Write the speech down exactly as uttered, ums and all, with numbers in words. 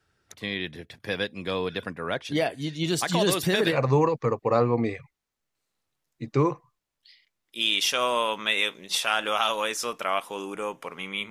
opportunity to, to pivot and go a different direction. Yeah, you, you just, I call you just pivot. Pivot. Duro, pero por algo mío. ¿Y tú? Y yo me, ya lo hago eso, trabajo duro por mí mismo.